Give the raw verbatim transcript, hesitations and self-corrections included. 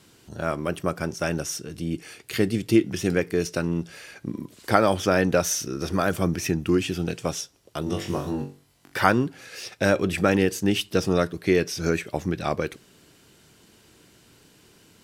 Ja, manchmal kann es sein, dass die Kreativität ein bisschen weg ist. Dann kann auch sein, dass, dass man einfach ein bisschen durch ist und etwas anderes machen kann. Äh, und ich meine jetzt nicht, dass man sagt, okay, jetzt höre ich auf mit Arbeit.